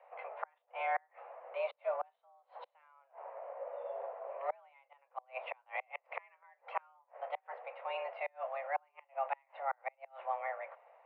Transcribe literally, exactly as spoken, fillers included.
compressed air. These two whistles sound really identical to each other. It's kind of hard to tell the difference between the two. We really had to go back through our videos when we were recording.